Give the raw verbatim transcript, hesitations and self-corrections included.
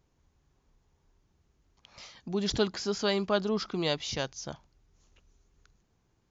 будешь только со своими подружками общаться